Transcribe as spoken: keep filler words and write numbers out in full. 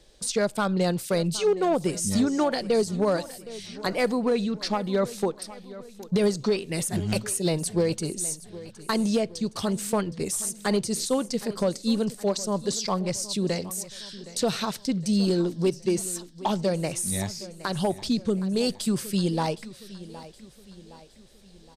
your family and friends. You know this. Yes. You know that there's worth. And everywhere you trod your foot, there is greatness and mm-hmm. excellence where it is. And yet you confront this. And it is so difficult, even for some of the strongest students, to have to deal with this otherness yes. and how people make you feel like